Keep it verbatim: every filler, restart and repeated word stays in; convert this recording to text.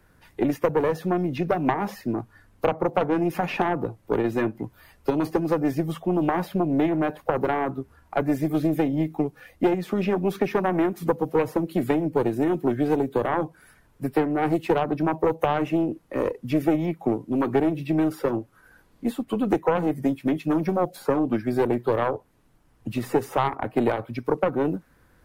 ele estabelece uma medida máxima para propaganda em fachada, por exemplo. Então nós temos adesivos com no máximo meio metro quadrado, adesivos em veículo, e aí surgem alguns questionamentos da população que vem, por exemplo, o juiz eleitoral determinar a retirada de uma plotagem é, de veículo numa grande dimensão. Isso tudo decorre, evidentemente, não de uma opção do juiz eleitoral de cessar aquele ato de propaganda,